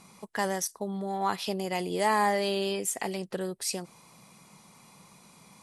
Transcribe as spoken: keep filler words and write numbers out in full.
enfocadas como a generalidades, a la introducción